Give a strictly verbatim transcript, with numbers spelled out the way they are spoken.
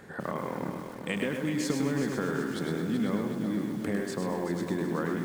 Um, and definitely some learning curves. And, you know, you, parents don't always get it right.